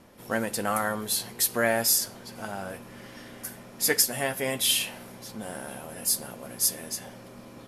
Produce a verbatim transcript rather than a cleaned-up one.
Remington Arms Express, uh, six and a half inch. No, that's not what it says.